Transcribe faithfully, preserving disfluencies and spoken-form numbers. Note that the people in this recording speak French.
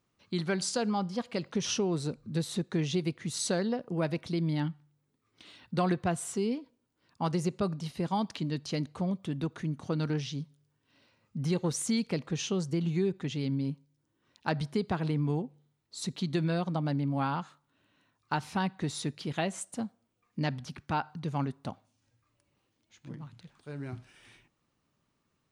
Ils veulent seulement dire quelque chose de ce que j'ai vécu seul ou avec les miens. Dans le passé, en des époques différentes qui ne tiennent compte d'aucune chronologie. Dire aussi quelque chose des lieux que j'ai aimés, habités par les mots, ce qui demeure dans ma mémoire, afin que ce qui reste n'abdique pas devant le temps. Je peux oui, m'arrêter là. Très bien.